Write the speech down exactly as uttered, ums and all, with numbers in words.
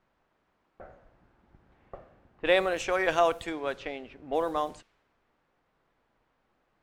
Today I'm going to show you how to uh, change motor mounts